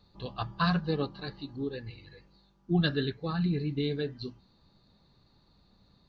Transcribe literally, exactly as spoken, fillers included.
apparvero tre figure nere, una delle quali rideva e zoppicava.